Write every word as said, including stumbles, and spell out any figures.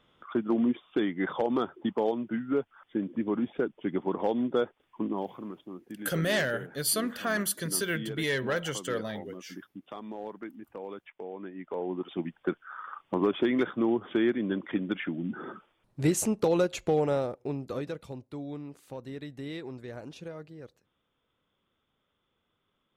darum uns zeigen, kann man die Bahn bauen, sind die Voraussetzungen vorhanden. Khmer is sometimes considered to be a register language. Wissen die Dolmetschbahnen und euer Kanton von dieser Idee und wie haben sie reagiert?